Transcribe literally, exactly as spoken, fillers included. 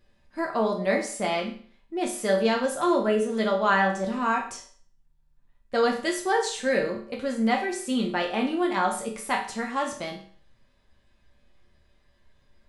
Her old nurse said Miss Sylvia was always a little wild at heart. Though if this was true, it was never seen by anyone else except her husband.